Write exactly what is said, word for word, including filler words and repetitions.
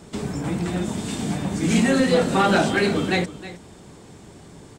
Middle is a father. Very good. Next.